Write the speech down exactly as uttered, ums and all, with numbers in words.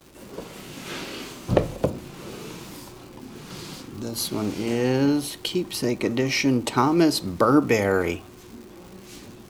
This one is Keepsake Edition Thomas Burberry.